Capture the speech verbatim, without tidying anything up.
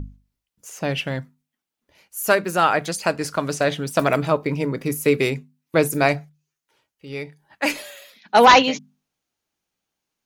So true. So bizarre. I just had this conversation with someone. I'm helping him with his C V resume for you. Oh, I used